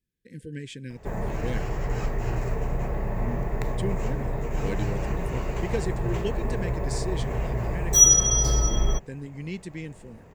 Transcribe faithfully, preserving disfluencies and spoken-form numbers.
information out there. Why? To inform you. Why do you want to inform? Because if you're looking to make a decision about medical, then you need to be informed.